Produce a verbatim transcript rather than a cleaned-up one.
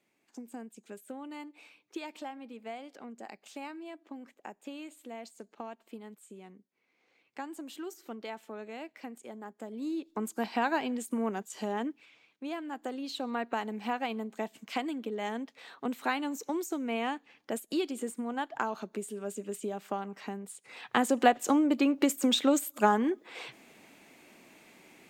achtundzwanzig Personen, die Erklär mir die Welt unter erklärmir.at slash support finanzieren. Ganz am Schluss von der Folge könnt ihr Nathalie, unsere Hörerin des Monats, hören. Wir haben Nathalie schon mal bei einem Hörerinnen-Treffen kennengelernt und freuen uns umso mehr, dass ihr dieses Monat auch ein bisschen was über sie erfahren könnt. Also bleibt unbedingt bis zum Schluss dran.